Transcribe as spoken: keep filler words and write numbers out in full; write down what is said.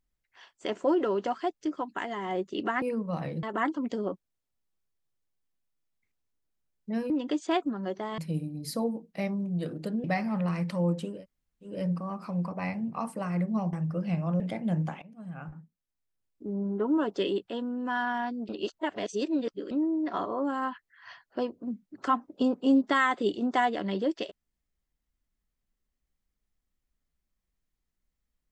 Sẽ phối đồ cho khách chứ không phải là chỉ bán Như vậy là bán thông thường. nếu Những cái set mà người ta thì số em dự tính bán online thôi chứ chứ em có không có bán offline đúng không? Làm cửa hàng online các nền tảng thôi hả? Ừ, đúng rồi chị, em à, chỉ là phải diễn dưỡng ở à, Facebook- không in, Insta thì Insta dạo này giới trẻ